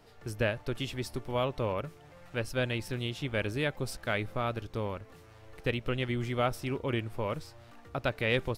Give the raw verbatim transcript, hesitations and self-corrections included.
Zde totiž vystupoval Thor ve své nejsilnější verzi jako Skyfather Thor, který plně využívá sílu Odin Force a také je